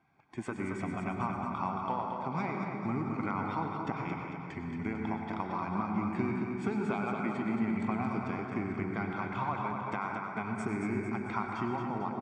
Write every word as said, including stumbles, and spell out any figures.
ทฤษฎีสัมพันธภาพของเขาก็ทำให้มนุษย์เราเข้าใจถึงเรื่องของจักรวาลมากยิ่งขึ้นซึ่งสารคดีชนิดนี้มีความน่าสนใจคือเป็นการถ่ายทอดมาจากหนังสืออัฏฐชีวประวัติ